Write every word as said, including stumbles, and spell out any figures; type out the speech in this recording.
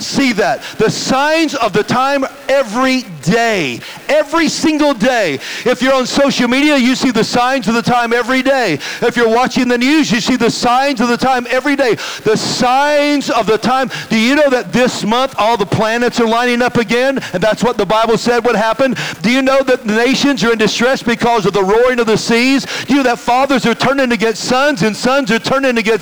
see that. The signs of the time every day. Every single day. If you're on social media, you see the signs of the time every day. If you're watching the news, you see the signs of the time every day. The signs of the time. Do you know that this month all the planets are lining up again? And that's what the Bible said would happen. Do you know that the nations are in distress because of the roaring of the seas? Do you know that fathers are turning against sons and sons are turning against